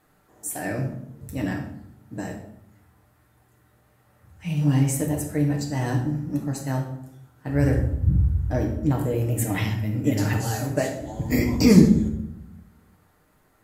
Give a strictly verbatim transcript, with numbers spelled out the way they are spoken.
So, you know, but anyway, so that's pretty much that. And of course, they'll, I'd rather, I mean, not that anything's going to happen, you know, hello, but